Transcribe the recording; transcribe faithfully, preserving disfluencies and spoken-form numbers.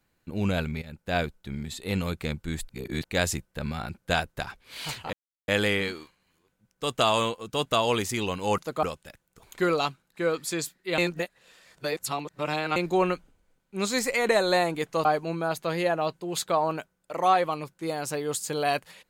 unelmien täyttymys. En oikein pysty käsittämään tätä. Eli tota, tota oli silloin odotettu. Kyllä, kyllä siis ihan niin kuin, no siis edelleenkin tota, mun mielestä on hienoa, että Tuska on raivannut tiensä just silleen, että